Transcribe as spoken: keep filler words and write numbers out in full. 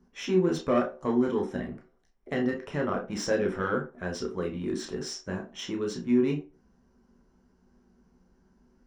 She was but a little thing, and it cannot be said of her, as of Lady Eustace, that she was a beauty.